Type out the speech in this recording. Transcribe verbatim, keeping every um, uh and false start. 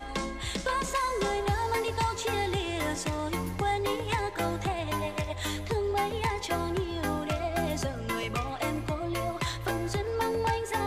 多少người nỡ mang đi câu chia lìa rồi quên đi câu thề thương mấy cho nhiều để giờ người bỏ em cô liêu phần duyên mong manh ra